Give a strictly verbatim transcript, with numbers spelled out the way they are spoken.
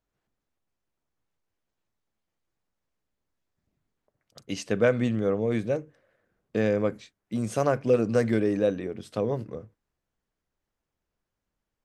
İşte ben bilmiyorum, o yüzden e, bak, insan haklarına göre ilerliyoruz, tamam mı?